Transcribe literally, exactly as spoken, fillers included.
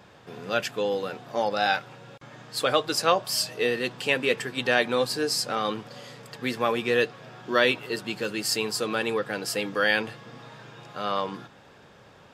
electrical and all that. So I hope this helps. It, it can be a tricky diagnosis. Um, the reason why we get it right is because we've seen so many work on the same brand. Um,